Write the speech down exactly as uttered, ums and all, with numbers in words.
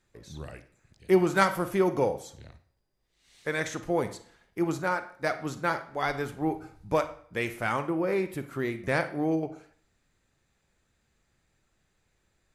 Right. Yeah. It was not for field goals. Yeah. And extra points. It was not, that was not why this rule, but they found a way to create that rule.